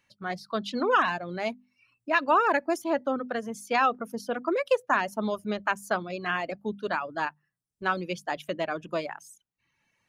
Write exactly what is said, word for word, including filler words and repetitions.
mas continuaram, né. E agora, com esse retorno presencial, professora, como é que está essa movimentação aí na área cultural da na Universidade Federal de Goiás?